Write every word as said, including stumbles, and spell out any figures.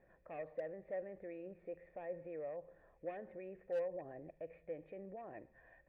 Call seven seven three, six five zero, one three four one, extension one.